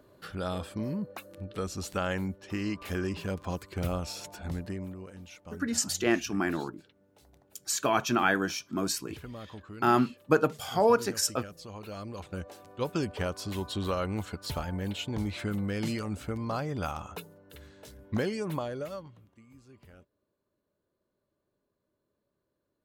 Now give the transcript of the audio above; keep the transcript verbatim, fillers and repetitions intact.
Schlafen. Das ist dein täglicher Podcast, mit dem du entspannt. A pretty substantial minority. Scotch and Irish mostly. Um, but the politics of heute Abend auf eine Doppelkerze sozusagen für zwei Menschen, nämlich für Melli und für Mayla. Melli und Mayla.